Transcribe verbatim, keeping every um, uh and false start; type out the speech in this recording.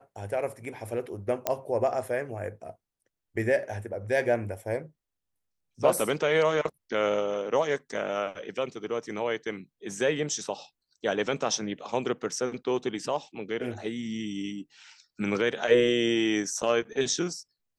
هتعرف تجيب حفلات قدام اقوى بقى، فاهم؟ وهيبقى بدايه، هتبقى بدايه جامده، فاهم؟ صح. طب بس انت ايه رايك آه، رايك كايفنت دلوقتي ان هو يتم ازاي يمشي صح؟ يعني الايفنت عشان يبقى مية بالمية توتالي صح، من غير مم. اي من غير اي سايد ايشوز،